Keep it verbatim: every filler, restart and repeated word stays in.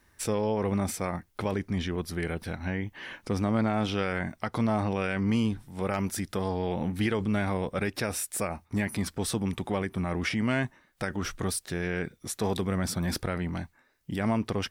Co rovná sa kvalitný život zvieraťa, hej. To znamená, že ako náhle my v rámci toho výrobného reťazca nejakým spôsobom tú kvalitu narušíme, tak už proste z toho dobré mäso nespravíme. Ja mám trošku